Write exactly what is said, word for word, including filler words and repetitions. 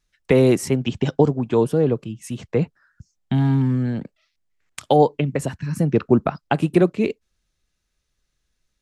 ¿Te sentiste orgulloso de lo que hiciste? Mm, ¿O empezaste a sentir culpa? Aquí creo que